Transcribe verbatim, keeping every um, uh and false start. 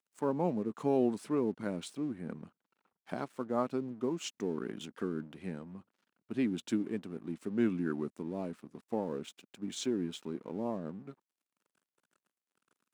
For a moment a cold thrill passed through him. Half-forgotten ghost stories occurred to him, but he was too intimately familiar with the life of the forest to be seriously alarmed.